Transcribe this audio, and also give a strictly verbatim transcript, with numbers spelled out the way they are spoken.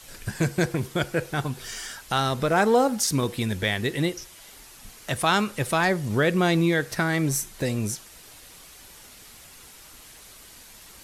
but, um, uh, but I loved Smokey and the Bandit, and it. If I'm if I've read my New York Times things